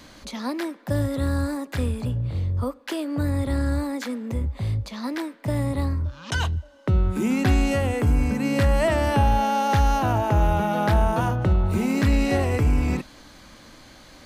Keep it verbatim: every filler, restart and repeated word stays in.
जान करा तेरी होके मरा जिंद जान करा हीरिए हीरिए हीरिए हीरिए